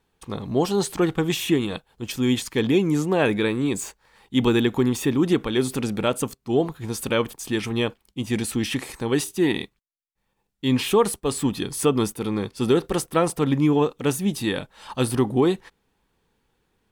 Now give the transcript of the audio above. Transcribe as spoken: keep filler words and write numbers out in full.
Можно строить оповещения, но человеческая лень не знает границ, ибо далеко не все люди полезут разбираться в том, как настраивать отслеживание интересующих их новостей. InShorts, по сути, с одной стороны, создает пространство ленивого развития, а с другой